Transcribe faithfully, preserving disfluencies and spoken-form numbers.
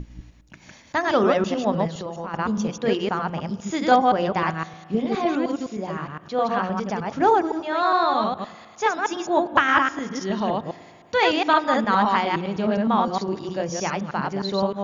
当有人听我们说话，并且对方每一次都回答原来如此啊，就好像就讲了 Proprio， 这样经过八次之后，对方的脑海里面就会冒出一个想法，就是说